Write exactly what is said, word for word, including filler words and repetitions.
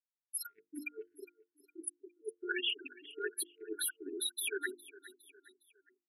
Exclusive service, service, service, service, service, service.